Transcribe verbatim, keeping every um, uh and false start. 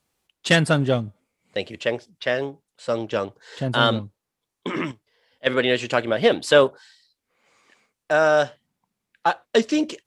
Chan Sung-jung. Thank you, Chan, Chan Sung-jung. Chan Sung-jung. Um, everybody knows you're talking about him. So uh, I, I think